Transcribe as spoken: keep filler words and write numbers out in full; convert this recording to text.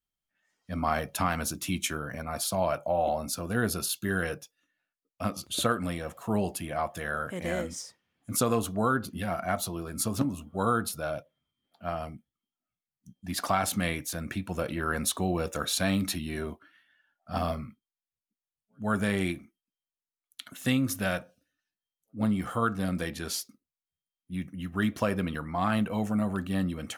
in my time as a teacher, and I saw it all. And so there is a spirit, uh, certainly of cruelty out there. It and, is. And so those words, yeah, absolutely. And so some of those words that um, these classmates and people that you're in school with are saying to you, um, were they things that when you heard them, they just, you, you replay them in your mind over and over again, you